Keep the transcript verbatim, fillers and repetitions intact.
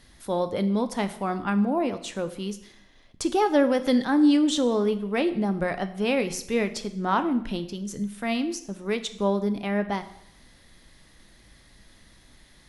fold and multiform armorial trophies, together with an unusually great number of very spirited modern paintings in frames of rich golden arabesk.